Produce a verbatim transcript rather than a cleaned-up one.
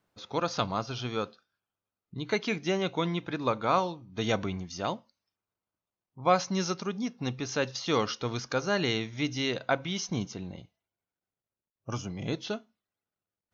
скоро сама заживет. Никаких денег он не предлагал, да я бы и не взял. Вас не затруднит написать все, что вы сказали, в виде объяснительной? Разумеется.